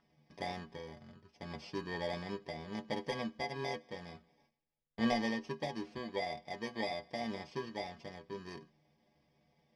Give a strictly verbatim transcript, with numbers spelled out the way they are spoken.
tanto diciamo sud della montagna, perché non permettono una velocità di fuga adeguata, non si sganciano, quindi